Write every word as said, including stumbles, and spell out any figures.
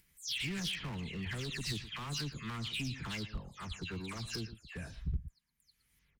Jiashong inherited his father's marquis title after the latter's death.